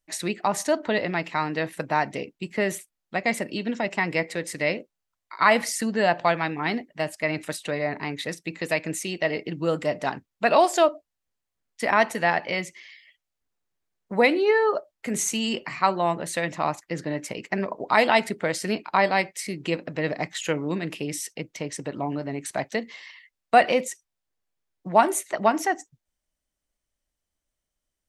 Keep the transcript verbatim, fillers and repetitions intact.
next week, I'll still put it in my calendar for that date. Because like I said, even if I can't get to it today, I've soothed that part of my mind that's getting frustrated and anxious, because I can see that it, it will get done. But also to add to that is when you can see how long a certain task is going to take. And I like to personally, I like to give a bit of extra room in case it takes a bit longer than expected. But it's once, th- once that's